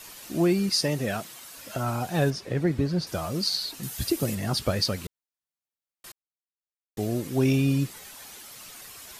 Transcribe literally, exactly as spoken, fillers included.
we sent out, uh, as every business does, particularly in our space, I guess, we